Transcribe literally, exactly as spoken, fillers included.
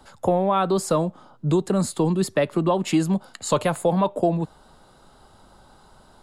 com a adoção do transtorno do espectro do autismo, só que a forma como